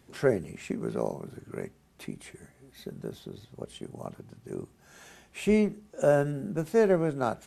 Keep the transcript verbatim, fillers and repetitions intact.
training. She was always a great teacher. She said this is what she wanted to do. She, um, the theater was not